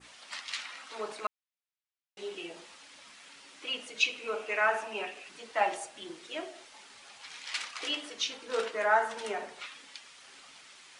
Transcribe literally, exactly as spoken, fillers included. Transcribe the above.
Вот, смотрите, тридцать четвёртый размер, деталь спинки, тридцать четвёртый размер,